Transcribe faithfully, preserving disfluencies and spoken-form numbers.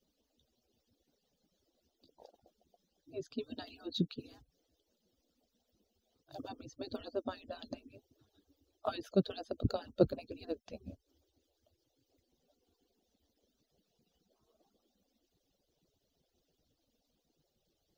इसकी बुनाई हो चुकी है। अब हम इसमें थोड़ा सा पानी डाल देंगे और इसको थोड़ा सा पका पकने के लिए रख देंगे।